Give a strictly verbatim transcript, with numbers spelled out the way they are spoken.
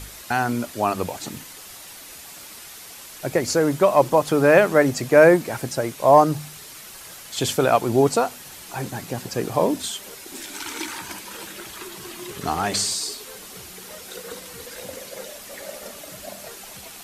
and one at the bottom. Okay, so we've got our bottle there ready to go, gaffer tape on. Let's just fill it up with water. I hope that gaffer tape holds. Nice.